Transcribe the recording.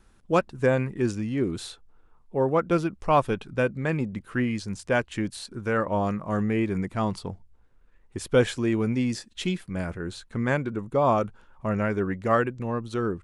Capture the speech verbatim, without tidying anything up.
What, then, is the use, or what does it profit that many decrees and statutes thereon are made in the council, especially when these chief matters commanded of God are neither regarded nor observed?